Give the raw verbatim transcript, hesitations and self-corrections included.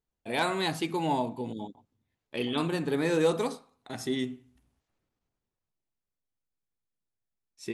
Agregarme así como, como el nombre entre medio de otros, así. Sí,